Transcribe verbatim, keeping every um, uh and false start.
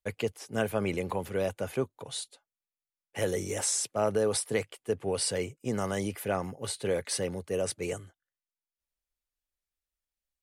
köket när familjen kom för att äta frukost. Pelle gäspade och sträckte på sig innan han gick fram och strök sig mot deras ben.